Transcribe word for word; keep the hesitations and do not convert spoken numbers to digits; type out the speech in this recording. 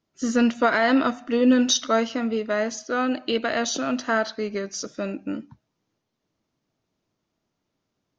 Sie sind vor allem auf blühenden Sträuchern wie Weißdorn, Eberesche und Hartriegel zu finden.